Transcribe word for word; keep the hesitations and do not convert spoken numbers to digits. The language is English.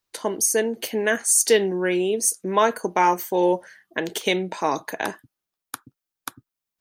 Thompson, Kynaston Reeves, Michael Balfour and Kim Parker.